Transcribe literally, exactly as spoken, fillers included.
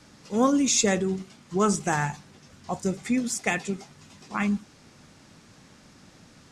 Only shadow was there of the few scattered pine-trees.